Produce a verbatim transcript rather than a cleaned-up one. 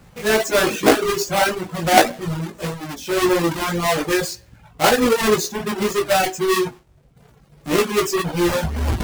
That's our show this time. We'll come back and, and show you where we're going all of this. I don't know where the stupid music back to. Maybe it's in here.